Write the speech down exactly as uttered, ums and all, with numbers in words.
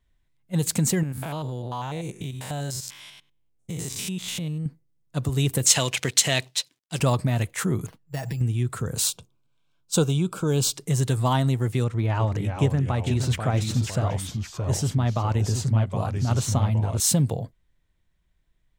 And it's considered infallible. Why? Because it's teaching a belief that's held to protect a dogmatic truth, that being the Eucharist. So the Eucharist is a divinely revealed reality, reality given by given Jesus by Christ Jesus himself. Christ himself. This is my body, this, this is my blood, blood. Not a sign, not a symbol.